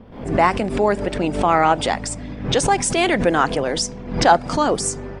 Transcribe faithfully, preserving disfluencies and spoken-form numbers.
back and forth between far objects, just like standard binoculars, to up close.